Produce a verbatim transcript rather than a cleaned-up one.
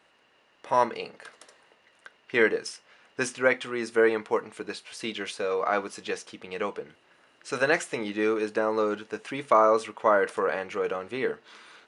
Palm Ink. Here it is. This directory is very important for this procedure, so I would suggest keeping it open. So the next thing you do is download the three files required for Android on V I R.